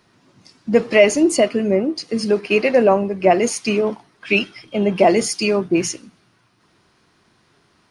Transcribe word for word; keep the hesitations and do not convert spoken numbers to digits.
The present settlement is located along the Galisteo Creek in the Galisteo Basin.